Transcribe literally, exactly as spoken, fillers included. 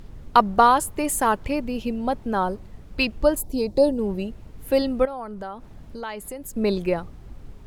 ਅੱਬਾਸ ਤੇ ਸਾਠੇ ਦੀ ਹਿੰਮਤ ਨਾਲ ਪੀਪਲਜ਼ ਥੀਏਟਰ ਨੂੰ ਵੀ ਫ਼ਿਲਮ ਬਣਾਉਣ ਦਾ ਲਾਈਸੈਂਸ ਮਿਲ ਗਿਆ.